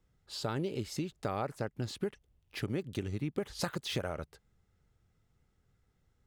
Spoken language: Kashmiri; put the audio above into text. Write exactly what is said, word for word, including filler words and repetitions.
سانہِ اے سی یٕچ تار ژٹنس پیٹھ چھُ مےٚ گلہری پیٹھ سخت شرارت۔